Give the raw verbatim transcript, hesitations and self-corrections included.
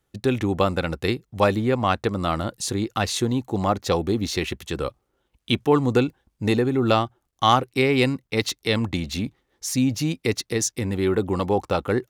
Digital രൂപാന്തരണത്തെ വലിയ മാറ്റമെന്നാണ് ശ്രീ അശ്വനി കുമാർ ചൗബെ വിശേഷിപ്പിച്ചത്. ഇപ്പോൾ മുതൽ നിലവിലുള്ള R A N H M D G, C G H S എന്നിവയുടെ ഗുണഭോക്താക്കൾ